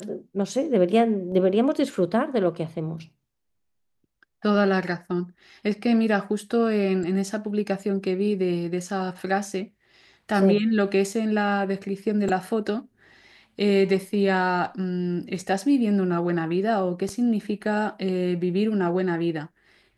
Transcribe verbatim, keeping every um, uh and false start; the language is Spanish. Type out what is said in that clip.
no sé, deberían, deberíamos disfrutar de lo que hacemos. Toda la razón. Es que, mira, justo en, en esa publicación que vi de, de esa frase, Sí, también lo que es en la descripción de la foto, eh, decía, mm, ¿estás viviendo una buena vida o qué significa eh, vivir una buena vida?